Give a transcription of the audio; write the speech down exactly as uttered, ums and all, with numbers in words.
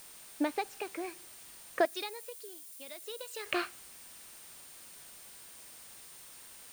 正親くん、こちらの席よろしいでしょうか。